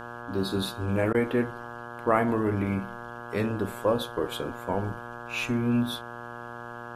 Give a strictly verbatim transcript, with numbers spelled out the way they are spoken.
This is narrated primarily in the first person from Schuen's